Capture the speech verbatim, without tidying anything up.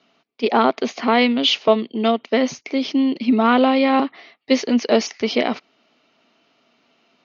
Die Art ist heimisch vom nordwestlichen Himalaya bis ins östliche Afghanistan.